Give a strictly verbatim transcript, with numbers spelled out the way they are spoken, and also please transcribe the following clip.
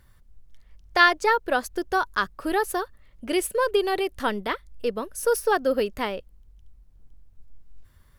ତାଜା ପ୍ରସ୍ତୁତ ଆଖୁ ରସ ଗ୍ରୀଷ୍ମ ଦିନରେ ଥଣ୍ଡା ଏବଂ ସୁସ୍ୱାଦୁ ହୋଇଥାଏ।